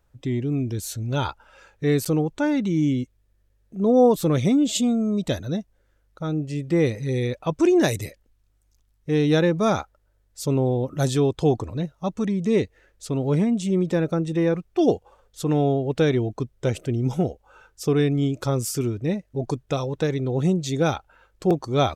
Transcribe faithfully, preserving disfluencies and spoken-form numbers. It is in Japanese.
ているんですが、えー、そのお便りのその返信みたいなね感じで、えー、アプリ内で、えー、やればそのラジオトークのねアプリでそのお返事みたいな感じでやると、そのお便りを送った人にもそれに関するね送ったお便りのお返事がトークが